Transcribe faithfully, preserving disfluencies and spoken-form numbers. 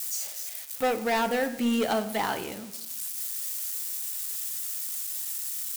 but rather be of value.